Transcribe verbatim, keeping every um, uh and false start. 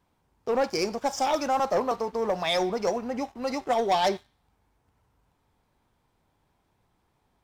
Tôi nói chuyện tôi khách sáo với nó, nó tưởng là tôi tôi là mèo, nó dụ nó vuốt nó vuốt râu hoài.